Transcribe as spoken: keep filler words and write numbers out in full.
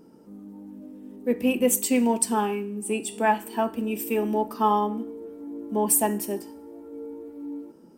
Repeat this two more times, each breath helping you feel more calm, more centered.